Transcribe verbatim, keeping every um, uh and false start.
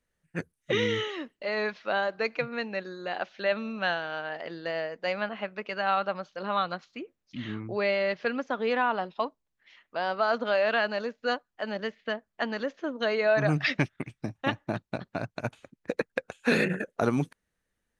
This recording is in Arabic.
مم. آه، فده كان من الافلام آه، اللي دايما احب كده اقعد امثلها مع نفسي. مم. وفيلم صغيرة على الحب، بقى بقى صغيرة، انا لسه انا لسه انا لسه صغيرة. انا ممكن